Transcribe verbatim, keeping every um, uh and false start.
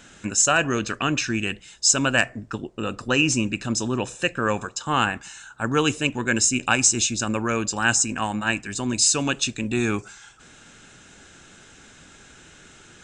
and the side roads are untreated, some of that gl uh, glazing becomes a little thicker over time. I really think we're going to see ice issues on the roads lasting all night. There's only so much you can do